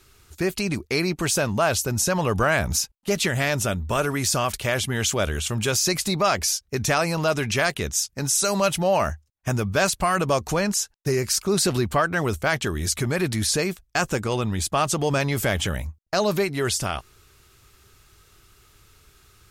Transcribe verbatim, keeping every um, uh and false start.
fifty to eighty percent less than similar brands. Get your hands on buttery soft cashmere sweaters from just sixty bucks, Italian leather jackets, and so much more. And the best part about Quince, they exclusively partner with factories committed to safe, ethical, and responsible manufacturing. Elevate your style.